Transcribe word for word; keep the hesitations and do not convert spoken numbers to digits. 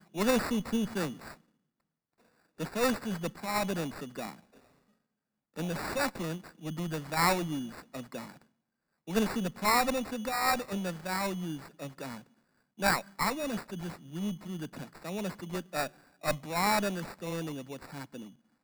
we're going to see two things. The first is the providence of God. And the second would be the values of God. We're going to see the providence of God and the values of God. Now, I want us to just read through the text. I want us to get a, a broad understanding of what's happening.